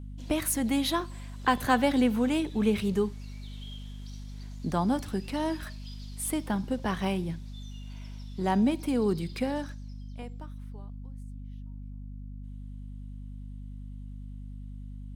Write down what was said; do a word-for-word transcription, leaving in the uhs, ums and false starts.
perce déjà à travers les volets ou les rideaux. Dans notre cœur, c'est un peu pareil. La météo du cœur est parfois